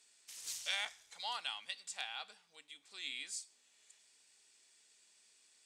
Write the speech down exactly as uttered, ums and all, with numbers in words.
Ah, come on now, I'm hitting tab. Would you please?